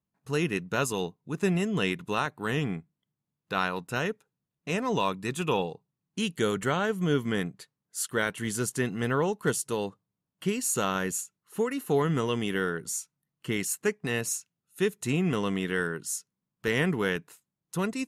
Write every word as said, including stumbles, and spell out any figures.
Plated bezel with an inlaid black ring. Dialed type, analog digital. Eco drive movement. Scratch-resistant mineral crystal. Case size, forty-four millimeters. Case thickness, fifteen millimeters. Bandwidth, twenty